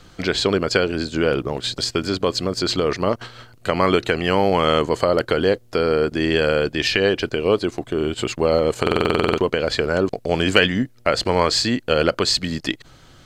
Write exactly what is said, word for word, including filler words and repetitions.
Une gestion des matières résiduelles. Donc, si tu as dix bâtiments de six logements, comment le camion euh, va faire la collecte euh, des euh, déchets, et cetera. Il faut que ce soit, euh, soit opérationnel. On évalue à ce moment-ci euh, la possibilité.